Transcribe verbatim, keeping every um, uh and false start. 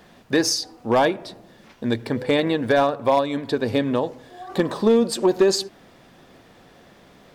This rite, in the companion val- volume to the hymnal, concludes with this